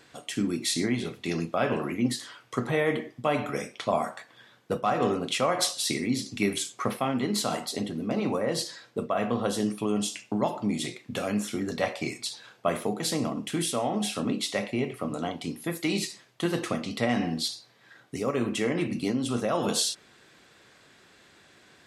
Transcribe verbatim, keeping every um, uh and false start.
a two-week series of daily Bible readings prepared by Greg Clark. The Bible in the Charts series gives profound insights into the many ways the Bible has influenced rock music down through the decades by focusing on two songs from each decade from the nineteen fifties to the twenty tens. The audio journey begins with Elvis.